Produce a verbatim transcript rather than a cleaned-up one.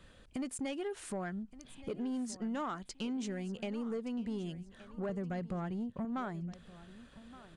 In its negative form, it means not injuring any living being, whether by body or mind.